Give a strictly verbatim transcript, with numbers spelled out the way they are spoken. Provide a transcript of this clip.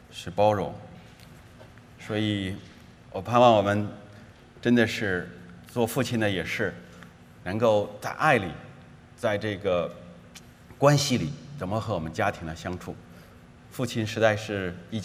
是包容。所以我盼望我们真的是做父亲的也是能够在爱里，在这个关系里怎么和我们家庭的相处。父亲实在是一